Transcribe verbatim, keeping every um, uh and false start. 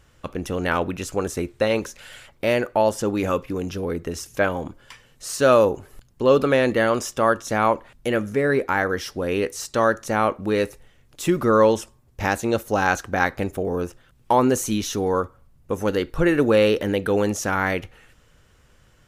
up until now. We just want to say thanks, and also we hope you enjoyed this film. So, Blow the Man Down starts out in a very Irish way. It starts out with two girls passing a flask back and forth on the seashore before they put it away and they go inside